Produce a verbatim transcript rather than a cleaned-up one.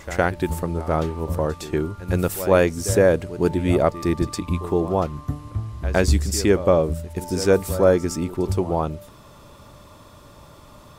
subtracted from the value of R two, and the flag Z would be updated to equal one. As you can see above, if the Z flag is equal to one,